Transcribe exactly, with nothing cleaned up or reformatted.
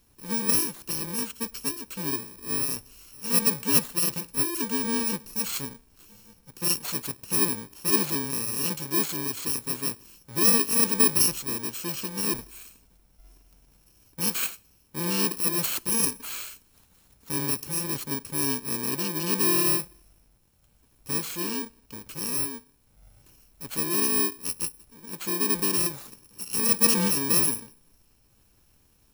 It's a little bit of